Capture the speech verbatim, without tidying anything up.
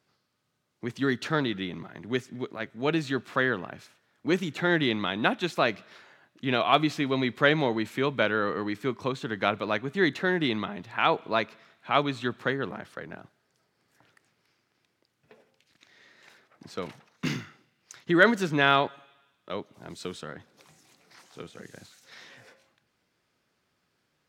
with your eternity in mind, with, like, what is your prayer life? With eternity in mind, not just like, you know, obviously when we pray more, we feel better or we feel closer to God, but like with your eternity in mind, how, like, how is your prayer life right now? So he references now, oh, I'm so sorry. So sorry, guys.